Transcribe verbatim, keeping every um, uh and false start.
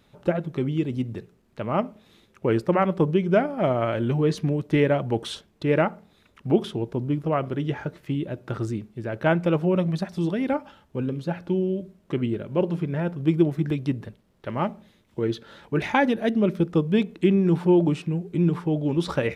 بتاعته كبيرة جدا. تمام كويس. طبعا التطبيق ده آه اللي هو اسمه تيرا بوكس. تيرا بوكس هو التطبيق طبعا بيريحك في التخزين اذا كان تلفونك مساحته صغيرة ولا مساحته كبيرة، برضو في النهاية التطبيق ده مفيد لك جدا. تمام كويس. والحاجة الأجمل في التطبيق إنه فوقه شنو؟ إنه فوقه نسخة